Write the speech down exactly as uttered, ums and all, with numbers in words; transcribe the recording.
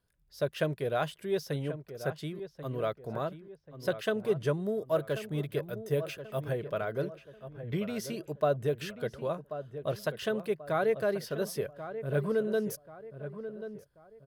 सक्षम के राष्ट्रीय संयुक्त सचिव अनुराग कुमार, सक्षम के जम्मू और कश्मीर के अध्यक्ष अभय परागल, डीडीसी उपाध्यक्ष कठुआ और सक्षम के कार्यकारी सदस्य रघुनंदन